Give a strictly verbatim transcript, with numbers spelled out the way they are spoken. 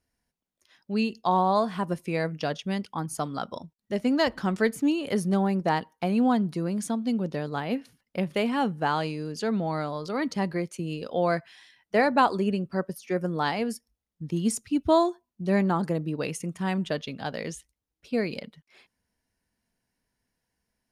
We all have a fear of judgment on some level. The thing that comforts me is knowing that anyone doing something with their life, if they have values or morals or integrity, or they're about leading purpose driven lives, these people, they're not going to be wasting time judging others. Period.